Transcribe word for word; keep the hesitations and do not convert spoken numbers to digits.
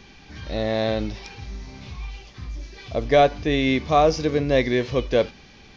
and I've got the positive and negative hooked up